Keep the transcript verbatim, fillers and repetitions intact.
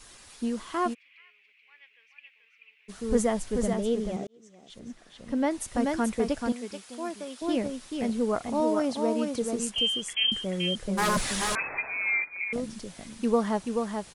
You have possessed with a mania commenced by contradicting before they hear, and who are always ready to sustain their opinion. You will have, you will have